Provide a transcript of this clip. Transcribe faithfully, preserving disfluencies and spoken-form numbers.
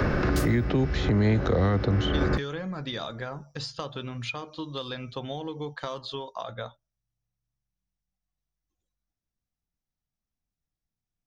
YouTube Семейка Адамс. Il teorema di Haga è stato enunciato dall'entomologo Kazuo Haga.